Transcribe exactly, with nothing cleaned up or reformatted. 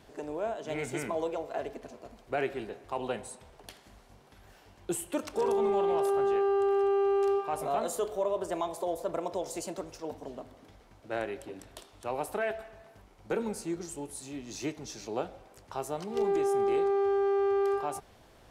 КНВ және сейсмологиялық әрекеттер жатады. Бәрекелді, қабылдаймыз. Үстірт қорығының орналасқан жер. Қасымхан? Үстірт қорығы бізде Маңғыстау облысында бір мың тоғыз жүз сексен төртінші жылы құрылды. Бәрекелді. Жалғастырайық. бір мың сегіз жүз отыз жетінші жылы қазанның он бесінде